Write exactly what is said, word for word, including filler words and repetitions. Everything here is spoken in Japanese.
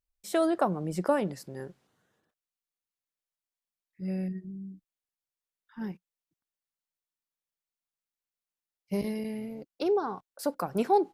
日照時間が短いんですね。へえ。はい。へえ。今、そっか、日本っ